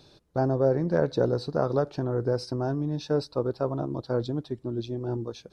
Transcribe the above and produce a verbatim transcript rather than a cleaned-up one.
بنابراین در جلسات اغلب کنار دست من می نشست تا بتواند مترجم تکنولوژی من باشد.